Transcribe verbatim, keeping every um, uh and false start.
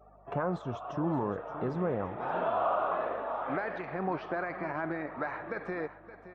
Cancer's tumor Israel. وجه مشترک همه وحدت